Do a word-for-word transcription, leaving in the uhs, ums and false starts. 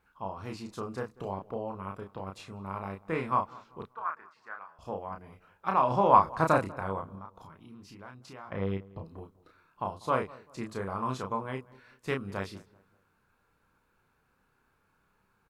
哦，迄时阵这大埔拿伫大枪拿内底吼，有带着一只老虎安尼。啊，老虎啊，较早伫台湾毋捌看，伊毋是咱遮的动物，吼、哦，所以真侪人拢想讲，诶、欸，这毋知是